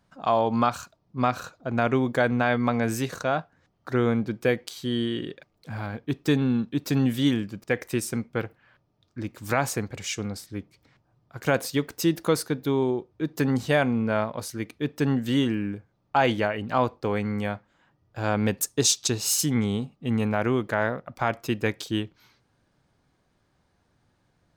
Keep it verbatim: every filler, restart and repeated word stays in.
au mach mach naruga na mga zicha grund deki uh, utan utan vil deki semper lik vrasen personas lik akrat juktid koska du utan hjärna os lik utan vil aja in auto in uh, med jeszcze sini in naruga parti deki